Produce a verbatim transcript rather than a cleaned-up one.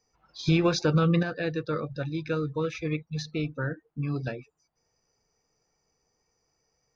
He was the nominal editor of the legal Bolshevik newspaper "New Life".